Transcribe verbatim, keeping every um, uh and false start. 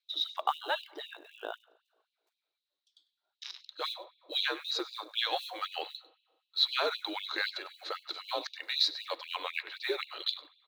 Så så får alla lite högre lön. Ja, och enda sättet att bli av med någon som är en dålig chef inom offentlig förvaltning, det är att se till att de alla rekryterar människor.